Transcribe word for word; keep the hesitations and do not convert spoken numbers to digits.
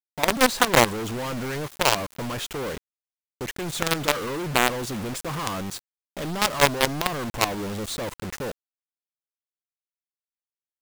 All this, however, is wandering afar from my story, which concerns our early battles against the Hans, and not our more modern problems of self-control.